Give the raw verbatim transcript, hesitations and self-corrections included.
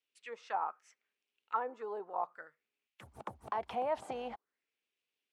Shops. I'm Julie Walker. At K F C,